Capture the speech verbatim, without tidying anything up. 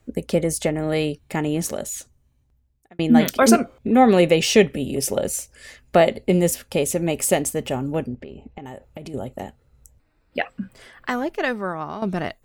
the kid is generally kind of useless. I mean, like, or some- n- normally they should be useless, but in this case, it makes sense that John wouldn't be, and I, I do like that. Yeah. I like it overall, but it,